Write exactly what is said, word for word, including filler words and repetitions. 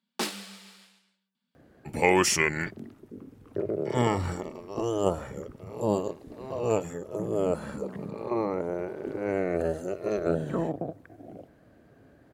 Potion.